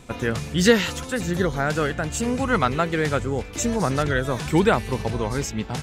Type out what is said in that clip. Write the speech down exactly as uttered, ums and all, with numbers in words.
같아요. 이제 축제 즐기러 가야죠. 일단 친구를 만나기로 해가지고 친구 만나기로 해서 교대 앞으로 가보도록 하겠습니다.